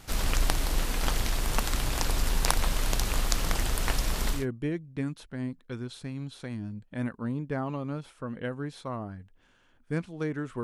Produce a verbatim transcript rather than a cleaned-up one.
A big dense bank of the same sand, and it rained down on us from every side. Ventilators were